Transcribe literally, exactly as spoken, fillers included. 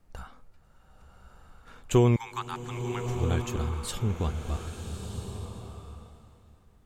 좋은 꿈과 나쁜 꿈을 구분할 줄 아는 선구안과